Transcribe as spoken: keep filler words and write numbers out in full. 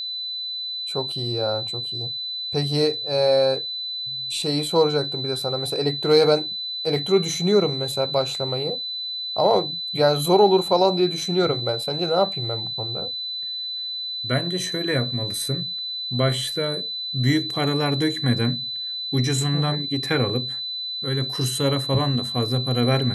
Çok iyi ya, çok iyi. Peki e, şeyi soracaktım bir de sana. Mesela elektroya ben elektro düşünüyorum mesela başlamayı. Ama yani zor olur falan diye düşünüyorum ben. Sence ne yapayım ben bu konuda? Bence şöyle yapmalısın. Başta büyük paralar dökmeden Hı ucuzundan hı. bir gitar alıp öyle kurslara falan da fazla para verme.